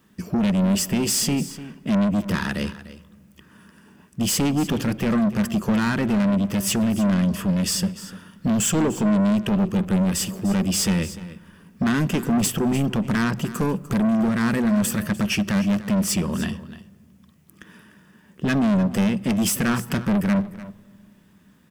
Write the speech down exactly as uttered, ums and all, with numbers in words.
cura di noi stessi e meditare. Di seguito tratterò in particolare della meditazione di mindfulness, non solo come metodo per prendersi cura di sé, ma anche come strumento pratico per migliorare la nostra capacità di attenzione. La mente è distratta per gran